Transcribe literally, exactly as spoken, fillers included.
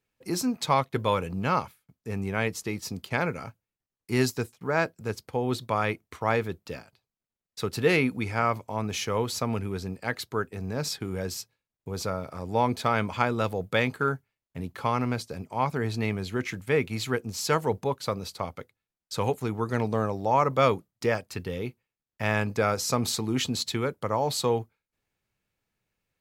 isn't talked about enough in the United States and Canada is the threat that's posed by private debt. So today we have on the show someone who is an expert in this, who has was a, a long-time high-level banker, an economist, and author. His name is Richard Vig. He's written several books on this topic. So hopefully we're going to learn a lot about debt today and uh, some solutions to it, but also